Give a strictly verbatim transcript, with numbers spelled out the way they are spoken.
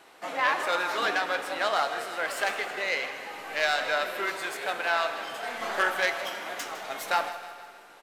So there's really not much to yell at. This is our second day, and uh, food's just coming out perfect. I'm stopped.